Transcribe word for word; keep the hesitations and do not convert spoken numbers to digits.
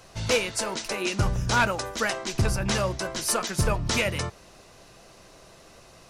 Hey, it's okay, you know, I don't fret because I know that the suckers don't get it.